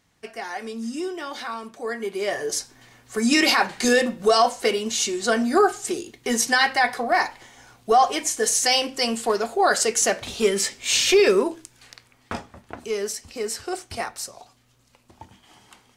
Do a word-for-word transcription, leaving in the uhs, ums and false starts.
like that. I mean, you know how important it is for you to have good, well-fitting shoes on your feet. Is not that correct? Well, it's the same thing for the horse, except his shoe is his hoof capsule.